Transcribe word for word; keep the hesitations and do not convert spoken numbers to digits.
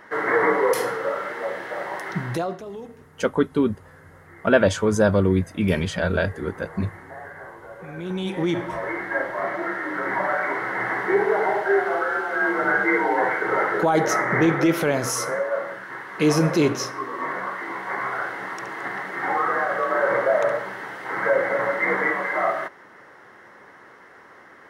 Csak hogy tudd, a leves hozzávalóit igenis el lehet ültetni. Mini whip. Quite big difference, isn't it?